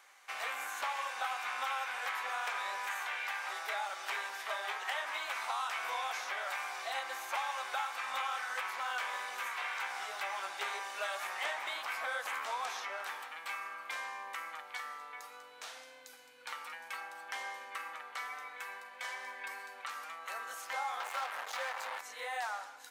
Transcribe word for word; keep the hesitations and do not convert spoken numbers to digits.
It's all about the modern times. You got a big cold and be hot for sure. And it's all about the modern times. You wanna be blessed and be cursed for sure. And the stars are projectors, yeah.